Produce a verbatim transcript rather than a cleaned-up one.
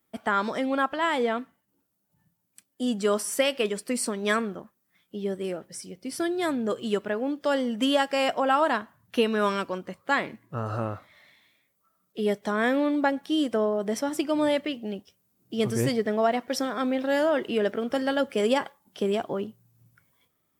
estábamos en una playa y yo sé que yo estoy soñando. Y yo digo, pues si yo estoy soñando y yo pregunto el día que o la hora, ¿qué me van a contestar? Ajá. Y yo estaba en un banquito de esos así como de picnic. Y entonces okay. yo tengo varias personas a mi alrededor y yo le pregunto al de al lado, ¿qué día, qué día hoy?